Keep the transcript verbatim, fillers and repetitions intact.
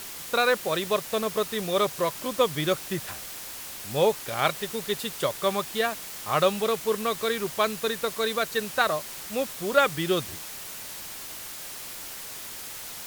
ଯାତ୍ରାରେ ପରିବର୍ତ୍ତନ ପ୍ରତି ମୋର ପ୍ରକୃତ ବିରକ୍ତି ଥାଏ। ମୋ କାର୍‌ଟିକୁ କିଛି ଚକମକିଆ, ଆଡ଼ମ୍ବରପୂର୍ଣ୍ଣ କରି ରୂପାନ୍ତରିତ କରିବା ଚିନ୍ତାର ମୁଁ ପୂରା ବିରୋଧୀ।